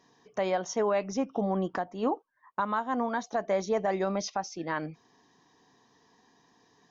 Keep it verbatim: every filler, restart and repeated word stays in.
i el seu èxit comunicatiu amaguen una estratègia d'allò més fascinant.